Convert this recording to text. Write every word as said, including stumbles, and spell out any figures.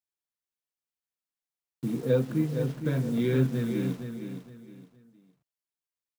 See, every you spend years in the